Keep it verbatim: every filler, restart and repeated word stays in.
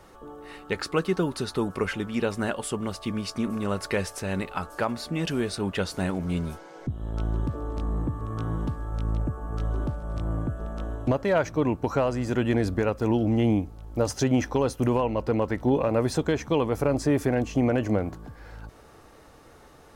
Jak spletitou cestou prošly výrazné osobnosti místní umělecké scény a kam směřuje současné umění? Matyáš Kodl pochází z rodiny sběratelů umění. Na střední škole studoval matematiku a na vysoké škole ve Francii finanční management.